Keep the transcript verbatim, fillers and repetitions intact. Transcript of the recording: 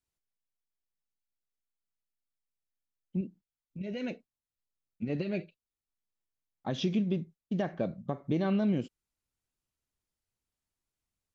Ne demek? Ne demek? Ayşegül bir, bir dakika bak beni anlamıyorsun.